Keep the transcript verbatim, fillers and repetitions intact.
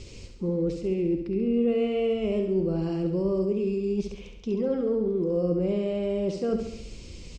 O sykyrelu barboris, kinolongo meso.